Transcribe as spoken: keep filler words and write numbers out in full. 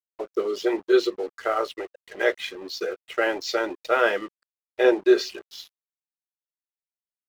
with those invisible cosmic connections that transcend time and distance.